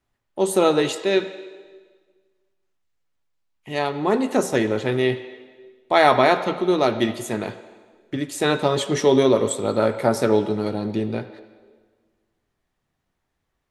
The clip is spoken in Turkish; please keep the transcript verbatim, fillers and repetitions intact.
O sırada işte ya manita sayılır. Hani baya baya takılıyorlar bir iki sene. Bir iki sene tanışmış oluyorlar o sırada kanser olduğunu öğrendiğinde.